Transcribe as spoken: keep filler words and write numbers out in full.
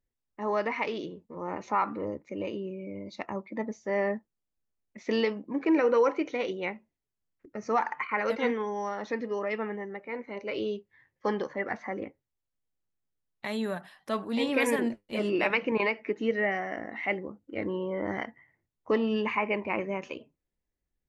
هو ده حقيقي، هو صعب تلاقي شقة وكده، بس بس اللي ممكن لو دورتي تلاقي يعني. بس هو حلاوتها تمام. انه عشان تبقي قريبة من المكان فهتلاقي فندق، فيبقى اسهل يعني. ايوه، طب عشان قوليلي كان مثلا ال... الأماكن هناك كتير آه، حلوة يعني، آه، كل حاجة انت عايزاها هتلاقيها.